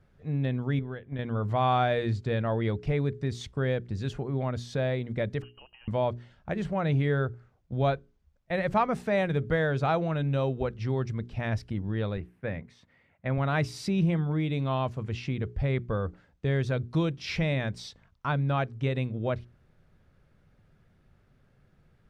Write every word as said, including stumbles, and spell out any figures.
and rewritten and revised, and are we okay with this script? Is this what we want to say? And you've got different involved. I just want to hear what, and if I'm a fan of the Bears, I want to know what George McCaskey really thinks. And when I see him reading off of a sheet of paper, there's a good chance I'm not getting what